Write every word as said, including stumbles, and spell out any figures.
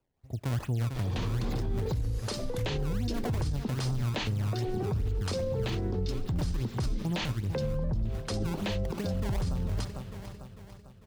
ここは共和党の有名なとこになったななんて話してるんですけど、この度ですね、